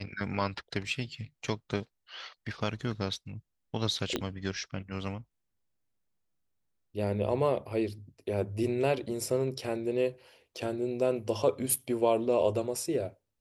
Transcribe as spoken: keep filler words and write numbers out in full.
Ne mantıklı bir şey ki. Çok da bir farkı yok aslında. O da saçma bir görüş bence o zaman. Yani ama hayır, ya dinler insanın kendini kendinden daha üst bir varlığa adaması ya.